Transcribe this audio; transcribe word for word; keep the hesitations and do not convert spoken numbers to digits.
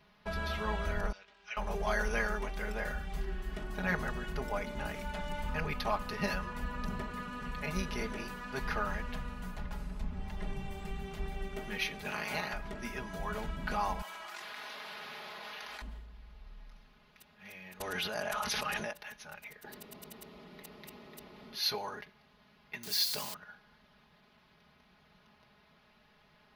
are over there that I don't know why are there, but they're there. Then I remembered the White Knight, and we talked to him, and he gave me the current mission that I have, the Immortal Golem. And where's that at? Let's find that. That's not here. Sword in the Stoner.